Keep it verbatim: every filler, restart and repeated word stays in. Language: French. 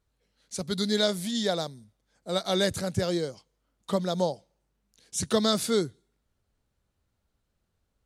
Ça peut donner la vie à l'âme, à l'être intérieur, comme la mort. C'est comme un feu.